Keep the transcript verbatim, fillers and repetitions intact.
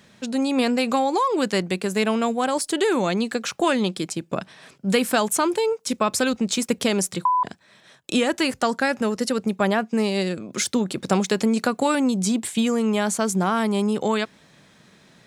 между ними, and they go along with it because they don't know what else to do. Они как школьники, типа. They felt something, типа абсолютно чисто chemistry хуйня. И это их толкает на вот эти вот непонятные штуки, потому что это никакое не deep feeling, не осознание, не ой,